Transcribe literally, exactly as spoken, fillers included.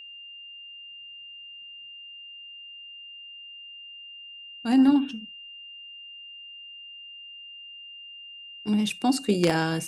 Ouais, non, je, ouais, je pense qu'il y a,